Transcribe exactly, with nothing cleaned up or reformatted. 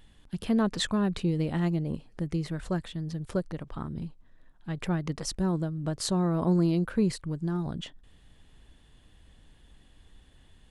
I cannot describe to you the agony that these reflections inflicted upon me. I tried to dispel them, but sorrow only increased with knowledge.